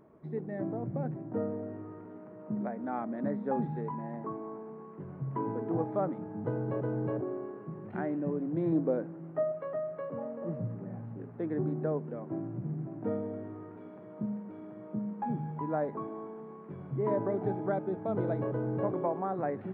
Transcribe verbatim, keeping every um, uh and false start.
Sit there, bro, fuck it. Like, nah, man, that's your shit, man. But do it for me. I ain't know what he mean, but I think it'd be dope, though. He like, yeah, bro, just rap it for me. Like, talk about my life.